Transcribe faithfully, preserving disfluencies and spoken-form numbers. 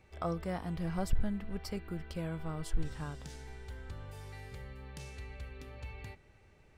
Olga and her husband would take good care of our sweetheart.